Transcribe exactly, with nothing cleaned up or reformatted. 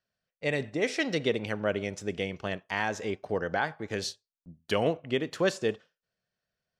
In addition to getting him ready into the game plan as a quarterback, because don't get it twisted,